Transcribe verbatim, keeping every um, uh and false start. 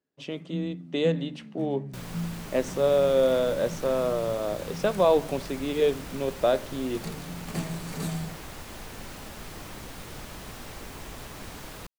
tinha que ter ali, tipo, essa, essa, esse aval. Conseguia notar que